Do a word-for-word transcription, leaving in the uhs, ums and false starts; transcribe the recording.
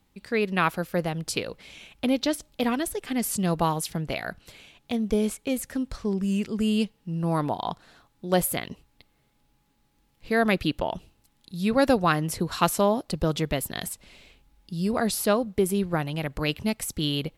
you create an offer for them too. And it just, it honestly kind of snowballs from there. And this is completely normal. Listen, here are my people. You are the ones who hustle to build your business. You are so busy running at a breakneck speed